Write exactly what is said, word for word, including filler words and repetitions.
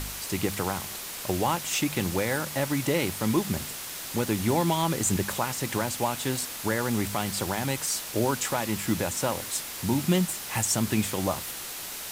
to gift around. A watch she can wear every day from Movement. Whether your mom is into classic dress watches, rare and refined ceramics, or tried and true bestsellers, Movement has something she'll love.